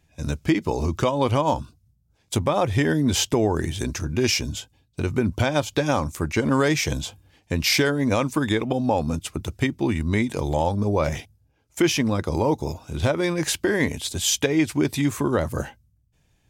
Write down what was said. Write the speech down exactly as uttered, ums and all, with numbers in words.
and the people who call it home. It's about hearing the stories and traditions that have been passed down for generations and sharing unforgettable moments with the people you meet along the way. Fishing like a local is having an experience that stays with you forever.